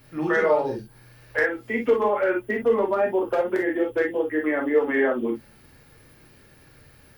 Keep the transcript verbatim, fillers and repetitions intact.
Pero el título, el título más importante que yo tengo es que mi amigo me diga Luis.